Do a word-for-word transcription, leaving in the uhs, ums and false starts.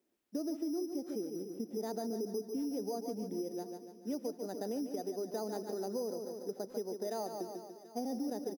dove se non piacevi ti tiravano le bottiglie vuote di birra. Io fortunatamente avevo già un altro lavoro, lo facevo per hobby. Era dura per